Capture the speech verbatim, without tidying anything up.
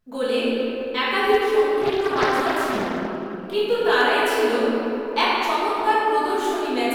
গোলে একাধিক সংক্ষিপ্ত মাত্রা ছিল, কিন্তু তারাই ছিল এক চমৎকার প্রদর্শনী ম্যাচ।